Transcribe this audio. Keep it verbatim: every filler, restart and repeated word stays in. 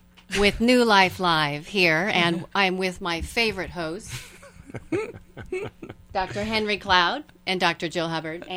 with New Life Live here, and I'm with my favorite hosts, Doctor Henry Cloud and Doctor Jill Hubbard.